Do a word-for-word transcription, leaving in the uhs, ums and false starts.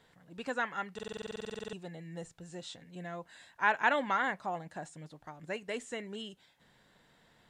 because I'm I'm even in this position, you know, I, I don't mind calling customers with problems. They they send me